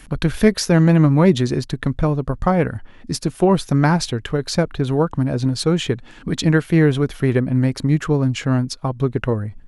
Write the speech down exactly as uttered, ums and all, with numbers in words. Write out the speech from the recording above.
But to fix their minimum wages is to compel the proprietor, is to force the master to accept his workman as an associate, which interferes with freedom and makes mutual insurance obligatory.